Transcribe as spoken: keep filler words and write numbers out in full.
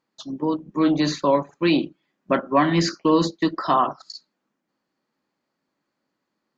both bridges for free, but one is closed to cars.